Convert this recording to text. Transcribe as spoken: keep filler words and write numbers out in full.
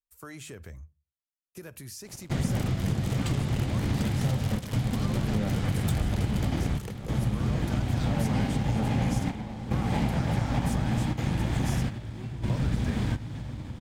free shipping. Get up to sixty percent.